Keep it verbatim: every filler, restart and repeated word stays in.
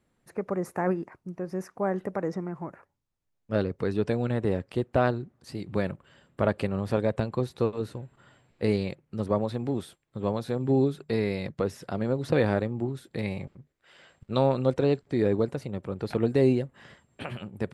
que por esta vía. Entonces, ¿cuál te parece mejor? Vale, pues yo tengo una idea. ¿Qué tal? Sí, bueno, para que no nos salga tan costoso, eh, nos vamos en bus. Nos vamos en bus, eh, pues a mí me gusta viajar en bus, eh, no, no el trayecto de ida y vuelta, sino de pronto solo el de ida. De